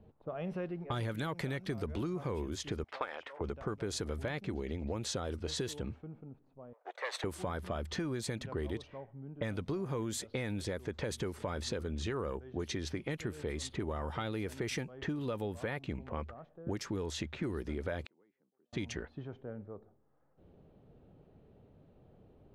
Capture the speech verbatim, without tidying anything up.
I have now connected the blue hose to the plant for the purpose of evacuating one side of the system. The Testo five five two is integrated, and the blue hose ends at the Testo five seven zero, which is the interface to our highly efficient two-level vacuum pump, which will secure the evacuation procedure.